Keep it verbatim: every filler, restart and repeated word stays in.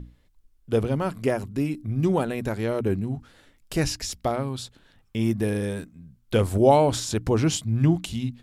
de vraiment regarder, nous, à l'intérieur de nous, qu'est-ce qui se passe et de, de voir si c'est pas juste nous qui